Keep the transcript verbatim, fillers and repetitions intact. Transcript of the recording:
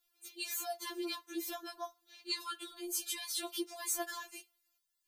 qu'il souhaite intervenir plus fermement et retourner une situation qui pourrait s'aggraver.